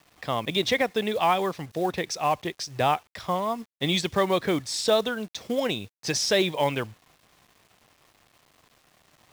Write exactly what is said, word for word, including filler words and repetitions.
com. Again, check out the new eyewear from vortex optics dot com and use the promo code Southern twenty to save on their